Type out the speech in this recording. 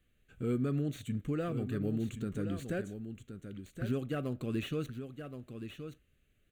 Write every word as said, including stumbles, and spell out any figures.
Euh, ma montre, c'est une Polar, euh, donc elle me remonte tout un tas de stats. Je regarde encore des choses. Je regarde encore des choses.